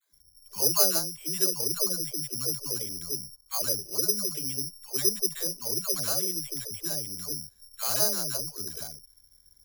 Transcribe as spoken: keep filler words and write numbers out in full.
கோபாலா தீவிர பௌத்த மதத்தை பின்பற்றுபவர் என்றும் அவர் ஒழுங்குமுறையில் புகழ்பெற்ற பௌத்த மடாலயத்தை கட்டினார் என்றும் தாராநாதா கூறுகிறார்.